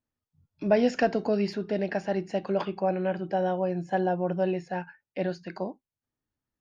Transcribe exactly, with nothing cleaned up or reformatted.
Bai eskatuko dizute nekazaritza ekologikoan onartuta dagoen salda bordelesa erosteko?